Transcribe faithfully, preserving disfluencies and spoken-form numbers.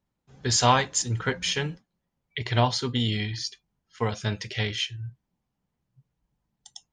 Besides encryption, it can also be used for authentication.